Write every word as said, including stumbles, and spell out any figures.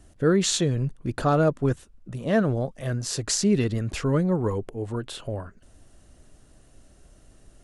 Very soon we caught up with the animal and succeeded in throwing a rope over its horn.